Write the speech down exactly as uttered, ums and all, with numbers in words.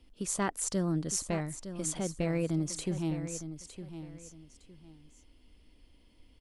He sat still in despair, his head buried in his two hands.